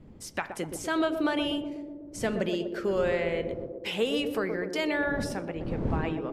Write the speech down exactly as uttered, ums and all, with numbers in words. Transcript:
expected sum of money. Somebody could pay for your dinner. Somebody could buy you a